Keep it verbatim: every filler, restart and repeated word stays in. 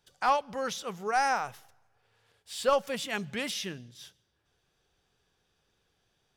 outbursts of wrath, selfish ambitions,